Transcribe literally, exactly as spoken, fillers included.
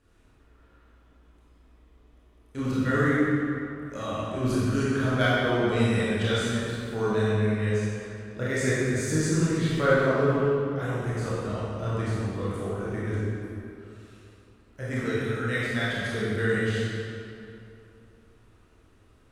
It was a very um, it was a good comeback though, win and adjustment for Amanda Nunes. Like I said, consistently, could she fight at top level? I don't think so. No, I don't think so going forward. I think that I think like her next matchup is going to be very interesting.